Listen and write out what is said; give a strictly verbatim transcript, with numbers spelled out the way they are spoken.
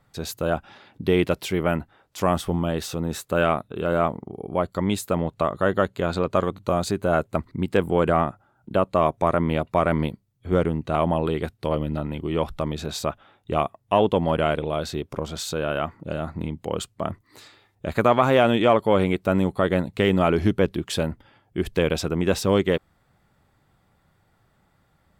ja data-driven transformationista ja, ja, ja vaikka mistä, mutta kaiken kaikkiaan siellä tarkoitetaan sitä, että miten voidaan dataa paremmin ja paremmin hyödyntää oman liiketoiminnan niin kuin johtamisessa ja automoida erilaisia prosesseja ja, ja, ja niin poispäin. Ehkä tämä on vähän jäänyt jalkoihinkin tämän niin kuin kaiken keinoälyhypetyksen yhteydessä, että mitä se oikein